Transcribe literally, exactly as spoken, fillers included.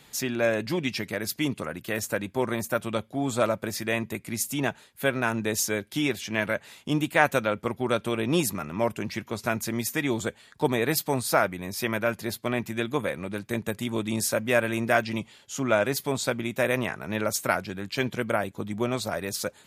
Il giudice che ha respinto la richiesta di porre in stato d'accusa la presidente Cristina Fernández Kirchner, indicata dal procuratore Nisman, morto in circostanze misteriose, come responsabile insieme ad altri esponenti del governo del tentativo di insabbiare le indagini sulla responsabilità iraniana nella strage del centro ebraico di Buenos Aires